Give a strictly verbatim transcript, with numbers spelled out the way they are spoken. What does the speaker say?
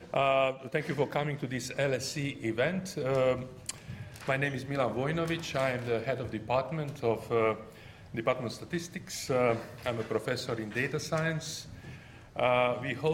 Uh, thank you for coming to this L S E event. Uh, my name is Milan Vojnović. I am the head of department of uh, Department of Statistics. Uh, I'm a professor in data science. Uh, we host